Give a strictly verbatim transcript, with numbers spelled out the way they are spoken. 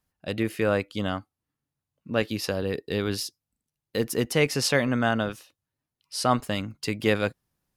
I do feel like, you know, like you said, it, it was, it's, it takes a certain amount of something to give a